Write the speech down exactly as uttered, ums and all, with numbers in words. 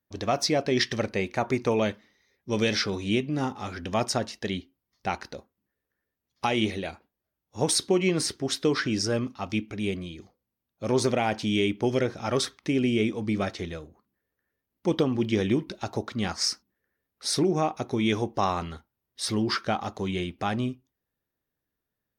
v dvadsiatej štvrtej kapitole vo veršoch jeden až dvadsaťtri takto. Aj hľa, Hospodin spustoší zem a vypliení ju. Rozvráti jej povrch a rozptýli jej obyvateľov. Potom bude ľud ako kňaz, sluha ako jeho pán, slúžka ako jej pani,